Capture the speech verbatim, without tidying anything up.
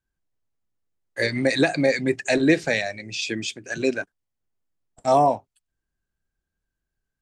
م... لا م... متألفة يعني، مش مش متقلدة. اه.